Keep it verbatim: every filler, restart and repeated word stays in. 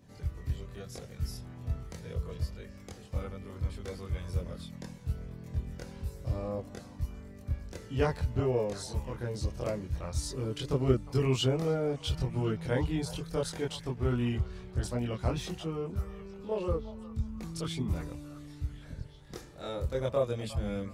tych w pobliżu Kielce, więc w tej okolicy tej też parę wędrówek nam się uda zorganizować. A jak było z organizatorami tras? Czy to były drużyny, czy to były kręgi instruktorskie, czy to byli tak zwani lokalsi, czy może coś innego? Tak naprawdę mieliśmy